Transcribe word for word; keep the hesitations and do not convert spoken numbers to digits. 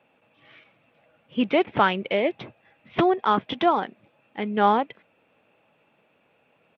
He did find it, soon after dawn, and gnawed